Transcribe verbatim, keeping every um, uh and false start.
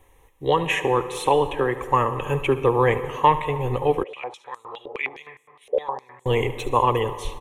One short, solitary clown entered the ring, honking an oversized horn while waving foreign to the audience.